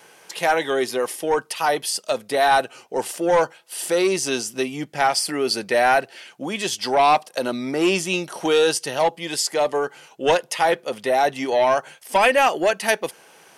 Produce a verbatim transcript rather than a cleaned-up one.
categories. There are four types of dad, or four phases that you pass through as a dad. We just dropped an amazing quiz to help you discover what type of dad you are. Find out what type of